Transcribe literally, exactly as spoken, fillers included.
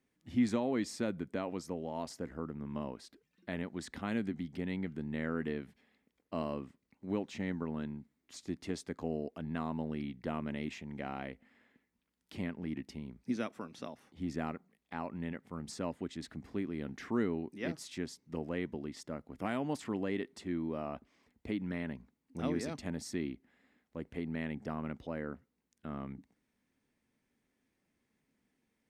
he's always said that that was the loss that hurt him the most. And it was kind of the beginning of the narrative of Wilt Chamberlain, statistical anomaly, domination guy, can't lead a team. He's out for himself. He's out out and in it for himself, which is completely untrue. Yeah. It's just the label he stuck with. I almost relate it to uh, Peyton Manning when oh, he was yeah. at Tennessee. Like Peyton Manning, dominant player. Um,